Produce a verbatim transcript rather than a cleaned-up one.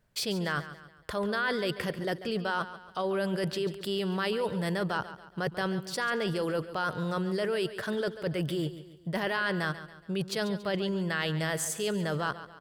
ꯁꯤꯡꯅ ꯊꯧꯅꯥ ꯂꯩꯈꯠꯂꯛꯂꯤꯕ ꯑꯧꯔꯪꯒꯖꯦꯕꯀꯤ ꯃꯥꯌꯣꯛꯅꯅꯕ ꯃꯇꯝ ꯆꯥꯅ ꯌꯧꯔꯛꯄ ꯉꯝꯂꯔꯣꯏ ꯈꯪꯂꯛꯄꯗꯒꯤ ꯗꯥꯔꯥꯅ ꯃꯤꯆꯪ ꯄꯔꯤꯡ ꯅꯥꯏꯅ ꯁꯦꯝꯅꯕ